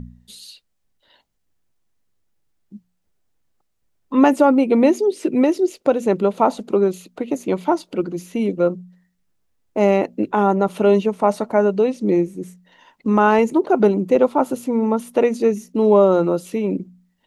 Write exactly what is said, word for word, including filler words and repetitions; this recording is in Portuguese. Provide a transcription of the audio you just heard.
Mas, ó, amiga, mesmo se, mesmo se, por exemplo, eu faço progressiva, porque assim, eu faço progressiva, é, a- na franja eu faço a cada dois meses. Mas no cabelo inteiro eu faço assim umas três vezes no ano, assim.